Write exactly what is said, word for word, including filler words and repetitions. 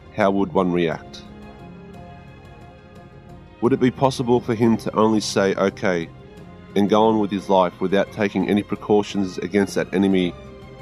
how would one react? Would it be possible for him to only say okay and go on with his life without taking any precautions against that enemy